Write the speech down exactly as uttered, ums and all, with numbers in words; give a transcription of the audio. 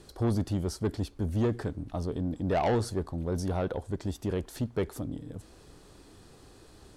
Positives wirklich bewirken, also in, in der Auswirkung, weil sie halt auch wirklich direkt Feedback von ihr